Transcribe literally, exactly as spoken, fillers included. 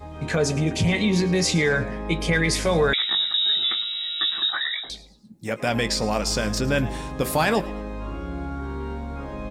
because if you can't use it this year, it carries forward. Yep, that makes a lot of sense. And then the final